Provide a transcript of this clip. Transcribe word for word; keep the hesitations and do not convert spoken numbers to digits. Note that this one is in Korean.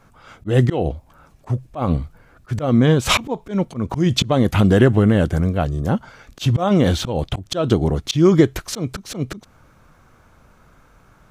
외교, 국방, 그다음에 사법 빼놓고는 거의 지방에 다 내려보내야 되는 거 아니냐? 지방에서 독자적으로 지역의 특성, 특성, 특성.